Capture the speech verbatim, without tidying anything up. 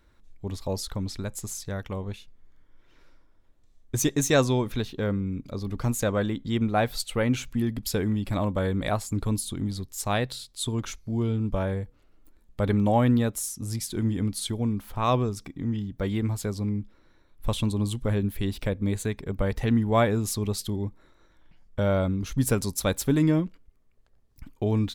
wo das rausgekommen ist, letztes Jahr, glaube ich. Ist ja, ist ja so, vielleicht, ähm, also du kannst ja bei jedem Life Strange-Spiel gibt's ja irgendwie, keine Ahnung, beim ersten konntest du irgendwie so Zeit zurückspulen, bei, bei dem neuen jetzt siehst du irgendwie Emotionen, Farbe, es, irgendwie, bei jedem hast du ja so ein, fast schon so eine Superheldenfähigkeit mäßig. Äh, bei Tell Me Why ist es so, dass du ähm, spielst halt so zwei Zwillinge und